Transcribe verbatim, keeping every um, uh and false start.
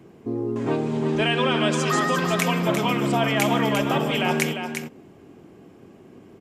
Tere tulemast siis Sportland kolm korda kolm sarja Võrumaa etapile.